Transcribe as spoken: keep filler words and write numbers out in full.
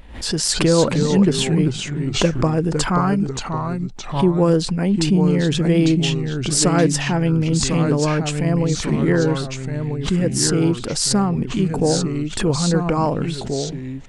His skill and industry that by the time he was nineteen years of age, besides having maintained a large family for years, he had saved a sum equal to one hundred dollars.